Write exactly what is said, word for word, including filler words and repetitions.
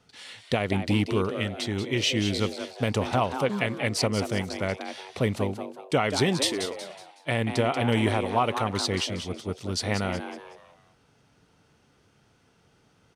diving, diving deeper, deeper into, into issues, issues of mental health, health and, and, and some of the things that Plainville dives, dives into. into. And uh, I know you had a lot of conversations with, with Liz Hannah